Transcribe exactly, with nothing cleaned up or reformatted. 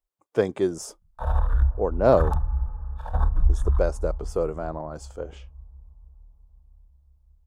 think is, or know, is the best episode of Analyze Fish.